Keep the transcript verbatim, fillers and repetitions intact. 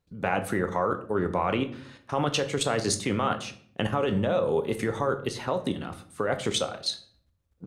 bad for your heart or your body, how much exercise is too much, and how to know if your heart is healthy enough for exercise.